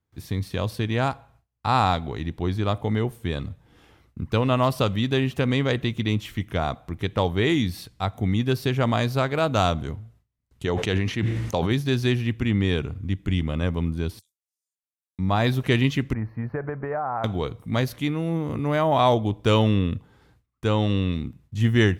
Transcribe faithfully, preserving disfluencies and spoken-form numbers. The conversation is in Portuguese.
essencial seria a água e depois ir lá comer o feno. Então, na nossa vida, a gente também vai ter que identificar, porque talvez a comida seja mais agradável, que é o que a gente talvez deseje de primeiro, de prima, né? Vamos dizer assim. Mas o que a gente precisa é beber a água, mas que não, não é algo tão, tão divertido